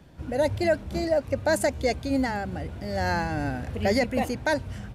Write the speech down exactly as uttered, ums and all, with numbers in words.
Verá, ¿qué, qué es lo que pasa? Que aquí en la, en la principal. calle principal